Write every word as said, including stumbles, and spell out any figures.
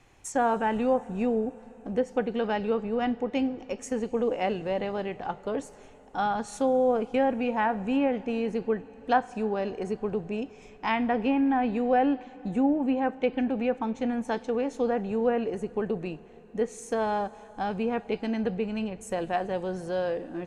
uh, value of u, this particular value of u, and putting x is equal to L wherever it occurs. Uh, so here we have V L T is equal plus U L is equal to B, and again uh, U L, U we have taken to be a function in such a way so that U L is equal to B. This uh, uh, we have taken in the beginning itself, as I was uh,